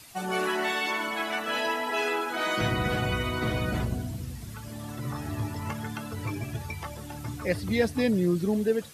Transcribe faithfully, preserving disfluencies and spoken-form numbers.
S B S ਦੇ news room ਦੇ ਵਿੱਚ